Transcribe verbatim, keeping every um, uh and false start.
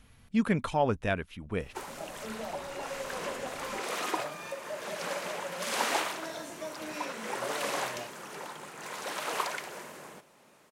You can call it that if you wish.